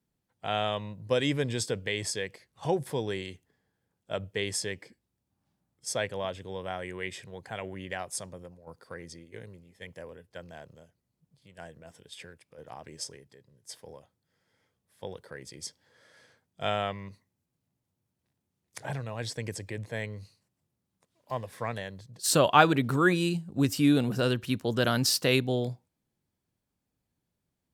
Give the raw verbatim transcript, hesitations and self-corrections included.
Um, but even just a basic, hopefully a basic psychological evaluation will kind of weed out some of the more crazy. I mean, you think that would have done that in the United Methodist Church, but obviously it didn't. It's full of, full of crazies. Um, I don't know. I just think it's a good thing on the front end. So I would agree with you and with other people that unstable